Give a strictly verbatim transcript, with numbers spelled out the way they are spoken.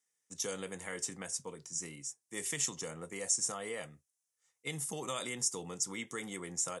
the Journal of Inherited Metabolic Disease, the official journal of the S S I E M. In fortnightly instalments, we bring you insight